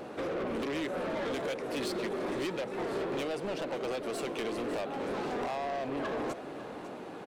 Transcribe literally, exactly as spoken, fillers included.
В других легкоатлетических видах невозможно показать высокий результат. А